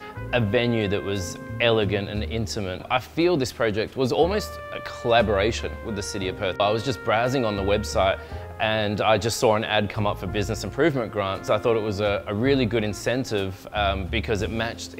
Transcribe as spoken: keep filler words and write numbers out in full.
a venue that was elegant and intimate. I feel this project was almost a collaboration with the City of Perth. I was just browsing on the website and I just saw an ad come up for business improvement grants. I thought it was a, a really good incentive um, because it matched